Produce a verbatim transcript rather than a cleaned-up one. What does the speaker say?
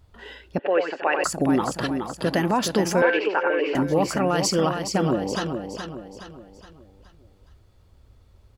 ja poissa paikkakunnalta, joten vastuu Fördistä on vuokralaisilla ja muulla.